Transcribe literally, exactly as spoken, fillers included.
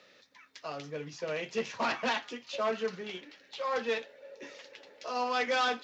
Oh, it's gonna be so hectic. Climactic. Charge your beat. Charge it. Oh my god.